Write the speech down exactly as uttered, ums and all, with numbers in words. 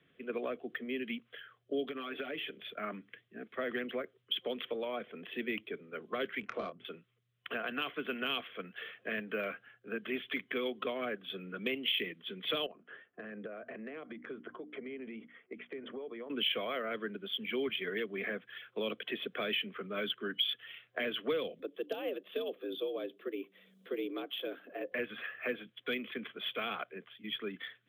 into the local community organisations, um, you know, programs like Sponsor for Life and Civic and the Rotary Clubs and uh, Enough is Enough and and uh, the District Girl Guides and the Men's Sheds and so on. And uh, and now, because the Cook community extends well beyond the Shire over into the St George area, we have a lot of participation from those groups as well. But the day of itself is always pretty pretty much uh, as as it's been since the start. It's usually